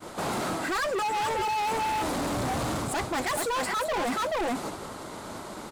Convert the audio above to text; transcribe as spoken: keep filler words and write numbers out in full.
Hallo! Sag mal ganz laut Hallo, Hallo!